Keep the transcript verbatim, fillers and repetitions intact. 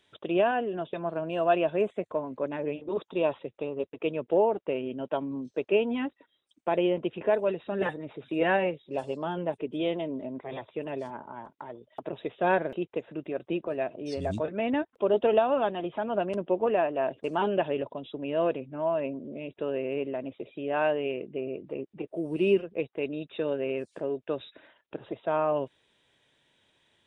industrial, nos hemos reunido varias veces con, con agroindustrias este, de pequeño porte y no tan pequeñas, para identificar cuáles son las necesidades, las demandas que tienen en relación a, la, a, a procesar este fruti-hortícola y de sí. la colmena. Por otro lado, analizando también un poco la, las demandas de los consumidores, ¿no? En esto de la necesidad de, de, de, de cubrir este nicho de productos procesados